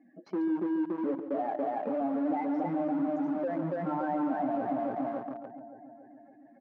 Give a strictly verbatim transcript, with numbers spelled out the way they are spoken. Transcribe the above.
to with that, you know, the maximum strength time.